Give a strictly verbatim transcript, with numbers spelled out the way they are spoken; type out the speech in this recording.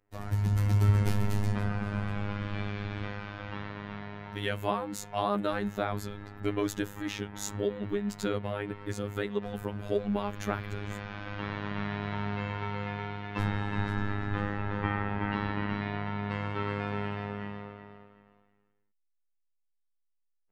The Avance R nine thousand, the most efficient small wind turbine, is available from Hallmark Tractors.